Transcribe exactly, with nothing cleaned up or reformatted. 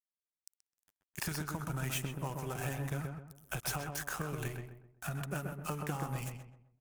It is a combination of lehenga, a tight curly, and an odhani.